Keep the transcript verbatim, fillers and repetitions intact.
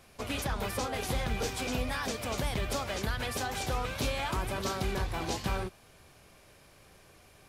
記者もそれ全部気になる飛べる飛べなめさしとけ頭ん中もかん